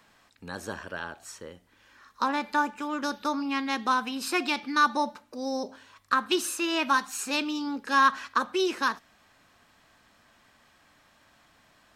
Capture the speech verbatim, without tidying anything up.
na zahrádce. Ale taťuldo, to mě nebaví sedět na bobku a vysévat semínka a píchat.